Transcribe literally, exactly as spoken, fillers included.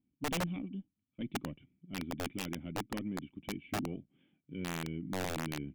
Hvordan har du det? Rigtig godt. Altså det er klart, jeg har det ikke godt med, at det skulle tage syv år. Øh, men øh,